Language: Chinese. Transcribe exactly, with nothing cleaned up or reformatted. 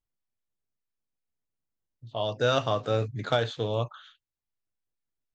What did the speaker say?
好的，好的，你快说。